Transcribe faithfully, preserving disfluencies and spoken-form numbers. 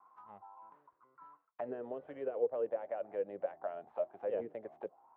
And then once we do that, we'll probably back out and get a new background and stuff, because I yeah. do think it's